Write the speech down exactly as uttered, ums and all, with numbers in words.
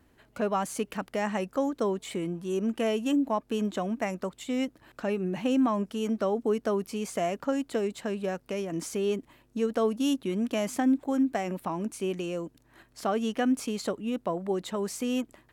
佢話涉及嘅係高度傳染嘅英國變種病毒株，佢唔希望見到會導致社區最脆弱嘅人士要到醫院嘅新冠病房治療，所以今次屬於保護措施，